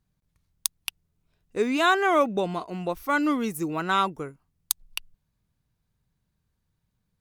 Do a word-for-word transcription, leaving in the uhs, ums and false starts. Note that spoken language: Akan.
Ewia no robɔ ma mbɔfra no ridzi hɔn agor.